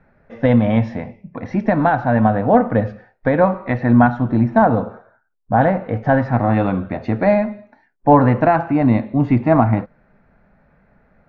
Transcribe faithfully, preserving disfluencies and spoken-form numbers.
C M S. Pues existen más además de WordPress, pero es el más utilizado, ¿vale? Está desarrollado en P H P, por detrás tiene un sistema